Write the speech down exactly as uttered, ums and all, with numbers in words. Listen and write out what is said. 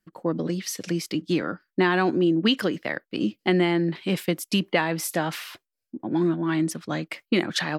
core beliefs at least a year. Now, I don't mean weekly therapy. And then if it's deep dive stuff along the lines of like, you know, child